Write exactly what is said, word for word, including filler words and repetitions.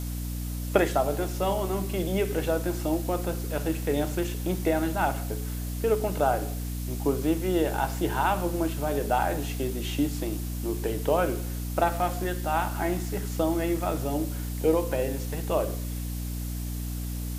prestava atenção ou não queria prestar atenção quanto a essas diferenças internas da África. Pelo contrário, inclusive acirrava algumas rivalidades que existissem no território para facilitar a inserção e a invasão europeia nesse território.